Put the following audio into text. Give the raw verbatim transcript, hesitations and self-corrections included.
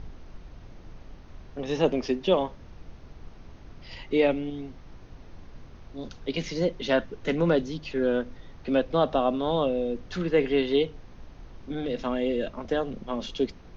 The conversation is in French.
C'est ça, donc c'est dur. Hein. Et, euh, et qu'est-ce que j'ai j'ai Telmo m'a dit que, que maintenant, apparemment, euh, tous les agrégés, mais, enfin, et internes, enfin, surtout